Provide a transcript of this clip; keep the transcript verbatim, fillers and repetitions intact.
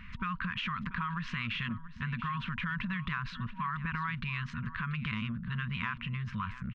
spell cut short the conversation, and the girls returned to their desks with far better ideas of the coming game than of the afternoon's lesson.